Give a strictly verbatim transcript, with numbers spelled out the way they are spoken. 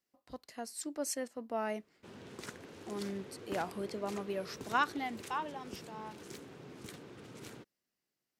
Podcast Supercell vorbei. Und ja, heute war mal wieder Sprachenlernen mit Babel am Start.